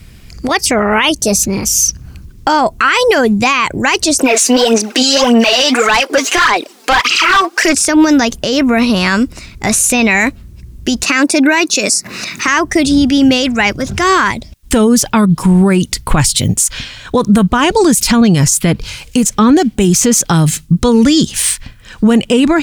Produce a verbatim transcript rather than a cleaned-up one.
What's righteousness? Oh, I know that. Righteousness means being made right with God. But how could someone like Abraham, a sinner, be counted righteous? How could he be made right with God? Those are great questions. Well, the Bible is telling us that it's on the basis of belief. When Abraham